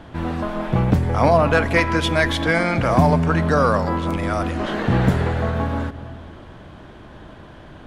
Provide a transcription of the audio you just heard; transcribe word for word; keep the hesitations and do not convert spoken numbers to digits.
I want to dedicate this next tune to all the pretty girls in the audience.